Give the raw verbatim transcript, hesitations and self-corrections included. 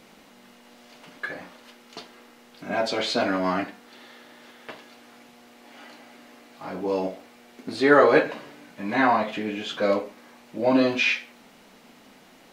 Okay, and that's our center line. I will zero it, and now I should just go one inch